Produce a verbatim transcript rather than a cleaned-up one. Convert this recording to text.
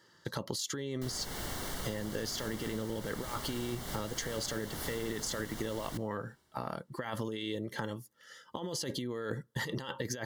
a couple streams, and it started getting a little bit rocky. Uh, the trail started to fade. It started to get a lot more uh, gravelly and kind of almost like you were, not exactly